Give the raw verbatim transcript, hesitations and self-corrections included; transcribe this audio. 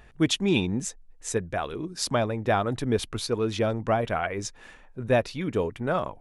"Which means," said Baloo, smiling down into Miss Priscilla's young bright eyes, "that you don't know."